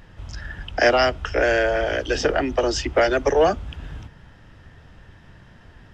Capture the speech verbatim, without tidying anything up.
عراق لسر أم برنسيبانة بروا